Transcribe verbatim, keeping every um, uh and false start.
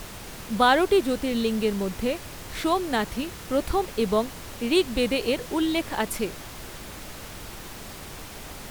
বারোটি জ্যোতির্লিঙ্গের মধ্যে সোমনাথই প্রথম এবং ঋগ্বেদে এর উল্লেখ আছে।